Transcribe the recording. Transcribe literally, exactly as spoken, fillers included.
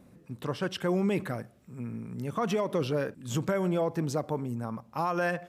troszeczkę umyka. Nie chodzi o to, że zupełnie o tym zapominam, ale